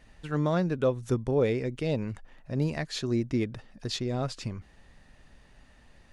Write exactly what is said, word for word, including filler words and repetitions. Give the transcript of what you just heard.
He was reminded of the boy again, and he actually did as she asked him.